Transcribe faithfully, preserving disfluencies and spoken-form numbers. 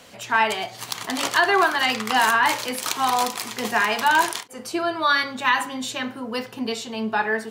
I tried it. And the other one that I got is called Godiva. It's a two in one jasmine shampoo with conditioning butters.